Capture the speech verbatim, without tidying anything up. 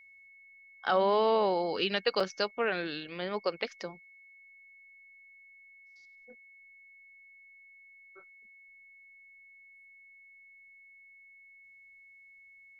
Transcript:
Oh, ¿y no te costó por el mismo contexto?